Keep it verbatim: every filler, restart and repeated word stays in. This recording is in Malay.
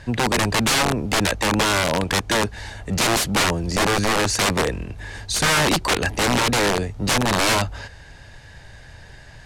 Tu kadang-kadang dia nak tema orang kata James Bond zero zero seven. So ikutlah tema dia. Janganlah